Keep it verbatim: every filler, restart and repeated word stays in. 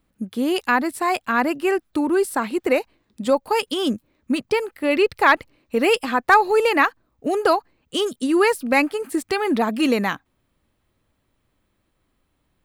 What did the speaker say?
ᱜᱮᱼᱟᱨᱮ ᱥᱟᱭ ᱟᱨᱮ ᱜᱮᱞ ᱛᱩᱨᱩᱭ ᱥᱟᱹᱦᱤᱛ ᱨᱮ ᱡᱚᱠᱷᱮᱡ ᱤᱧ ᱢᱤᱫᱴᱟᱝ ᱠᱨᱮᱰᱤᱴ ᱠᱟᱨᱰ ᱨᱮᱡ ᱦᱟᱛᱟᱣ ᱦᱩᱭ ᱞᱮᱱᱟ ᱩᱱᱫᱚ ᱤᱧ ᱤᱭᱩ ᱮᱥ ᱵᱮᱝᱠᱤᱝ ᱥᱤᱥᱴᱮᱢᱤᱧ ᱨᱟᱹᱜᱤ ᱞᱮᱱᱟ ᱾